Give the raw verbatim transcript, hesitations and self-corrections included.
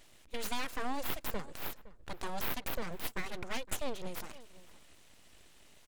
He was there for only six months, but those six months brought a great change in his life.